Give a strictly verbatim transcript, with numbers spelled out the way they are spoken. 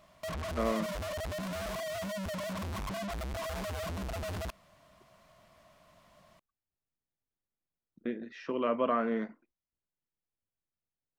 اه الشغل عبارة عن ايه؟